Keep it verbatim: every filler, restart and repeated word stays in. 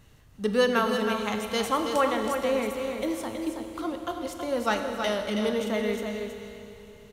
The building I was in, it had stairs. So I'm going down the stairs, and it's like people coming up the stairs, like uh, administrators